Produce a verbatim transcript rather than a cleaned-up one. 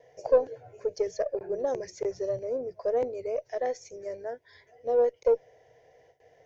ko kugeza ubu nta masezerano y'imikoranire arasinyana n'abateganyabikorwa